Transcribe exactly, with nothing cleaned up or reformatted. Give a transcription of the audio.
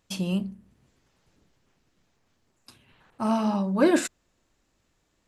行啊，我也说